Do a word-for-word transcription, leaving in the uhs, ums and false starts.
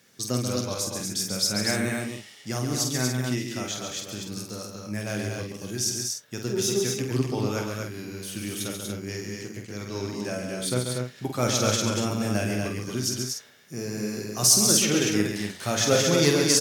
Hızdan biraz bahsedelim istersen. Yani yalnızken ki karşılaştığımızda neler yapabiliriz? Ya da bisiklet bir grup olarak e, sürüyorsak ve köpeklere doğru ilerliyorsak bu karşılaşmadan neler yapabiliriz? Ee, aslında şöyle diyelim, karşılaşma yeri